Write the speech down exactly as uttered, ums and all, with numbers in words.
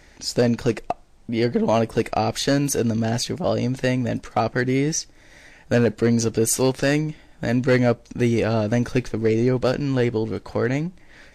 So then click, you're going to want to click options in the master volume thing, then properties. Then it brings up this little thing. Then bring up the, uh, then click the radio button labeled recording.